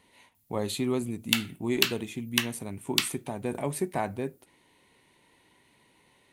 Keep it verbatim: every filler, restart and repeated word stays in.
وهيشيل وزن تقيل ويقدر يشيل بيه مثلا فوق الست عداد او ست عداد،